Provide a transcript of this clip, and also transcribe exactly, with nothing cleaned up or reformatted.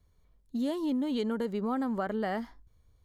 ஏன் இன்னும் என்னோட விமானம் வரல?